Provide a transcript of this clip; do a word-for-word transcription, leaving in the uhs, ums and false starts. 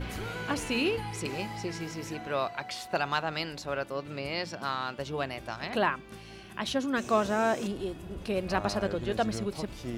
Ah, sí? Sí, sí, sí, sí, sí, però extremadament, sobretot més uh, de joveneta, eh? Clar, això és una cosa i, i, que ens ha passat a tots. Jo també he sigut